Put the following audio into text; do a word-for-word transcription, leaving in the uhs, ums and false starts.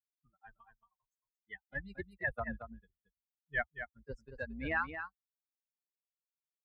Also einfach aus, ja, bei mir gibt es der Sammeleffekt. Ja, ja. Und das wird dann mehr